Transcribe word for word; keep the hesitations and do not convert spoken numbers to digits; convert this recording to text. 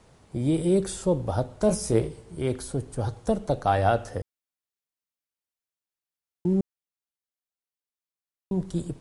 ये एक सौ बहत्तर से एक सौ चौहत्तर तक आयात है की